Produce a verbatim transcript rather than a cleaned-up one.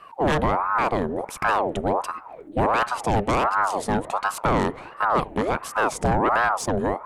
Madam, madam, exclaimed Winter, your Majesty abandons herself to despair, and yet perhaps there still remains some hope.